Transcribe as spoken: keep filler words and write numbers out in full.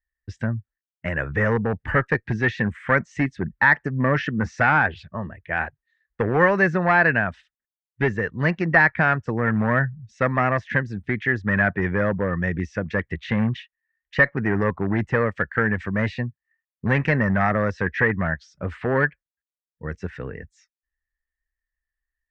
system and available perfect position front seats with active motion massage. Oh my God. The world isn't wide enough. Visit Lincoln dot com to learn more. Some models, trims, and features may not be available or may be subject to change. Check with your local retailer for current information. Lincoln and Nautilus are trademarks of Ford or its affiliates.